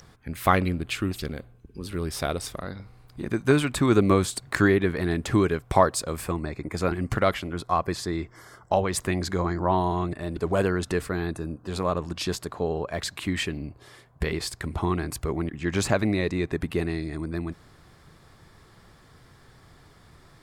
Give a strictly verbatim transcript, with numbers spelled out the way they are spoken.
and finding the truth in it was really satisfying. Yeah, th- those are two of the most creative and intuitive parts of filmmaking, because in production there's obviously always things going wrong and the weather is different and there's a lot of logistical execution based components. But when you're just having the idea at the beginning and when then when